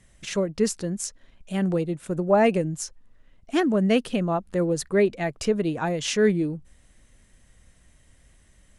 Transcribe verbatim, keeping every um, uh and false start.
a short distance and waited for the wagons. And when they came up, there was great activity, I assure you.